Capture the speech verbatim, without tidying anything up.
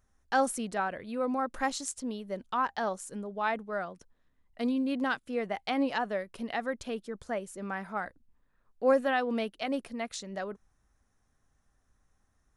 Elsie, daughter, you are more precious to me than aught else in the wide world, and you need not fear that any other can ever take your place in my heart, or that I will make any connection that would